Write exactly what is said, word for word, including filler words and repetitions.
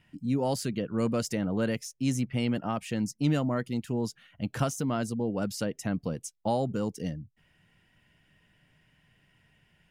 You also get robust analytics, easy payment options, email marketing tools, and customizable website templates, all built in.